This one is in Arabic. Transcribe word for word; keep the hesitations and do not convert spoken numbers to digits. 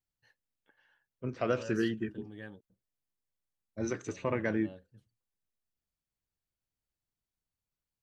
كنت حذفت بس بعيد يا أخي. فيلم جامد. عايزك تتفرج عليه. ده